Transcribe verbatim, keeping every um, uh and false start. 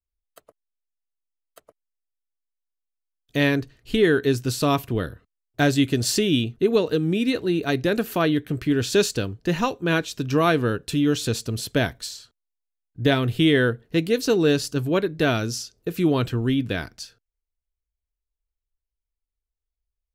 And here is the software. As you can see, it will immediately identify your computer system to help match the driver to your system specs. Down here, it gives a list of what it does if you want to read that.